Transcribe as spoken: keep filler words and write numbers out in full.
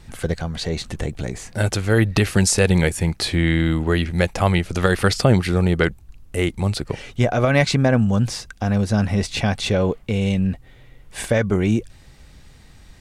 for the conversation to take place. And it's a very different setting, I think, to where you met Tommy for the very first time, which was only about eight months ago. Yeah, I've only actually met him once, and I was on his chat show in February.